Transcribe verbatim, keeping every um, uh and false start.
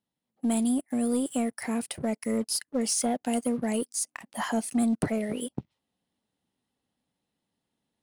Many early aircraft records were set by the Wrights at the Huffman Prairie.